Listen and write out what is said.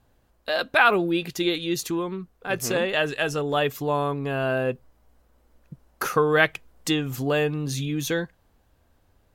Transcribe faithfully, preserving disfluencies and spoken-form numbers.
about a week to get used to them, I'd mm-hmm. say, as as a lifelong uh, corrective lens user.